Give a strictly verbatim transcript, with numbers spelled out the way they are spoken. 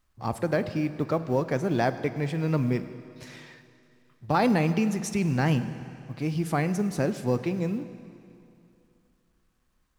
After that, he took up work as a lab technician in a mill. By nineteen sixty-nine, okay, he finds himself working in